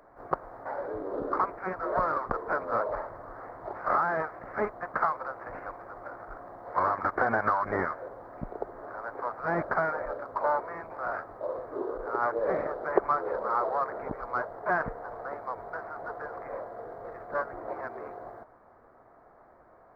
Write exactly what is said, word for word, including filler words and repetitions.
Country in the world depends on you. I have faith and confidence in you, Mister President. Well, I'm depending on you. And it was very kind of you to call me in back. And I appreciate it very much, and I want to give you my best in the name of Missus Dubinsky. She's standing near me.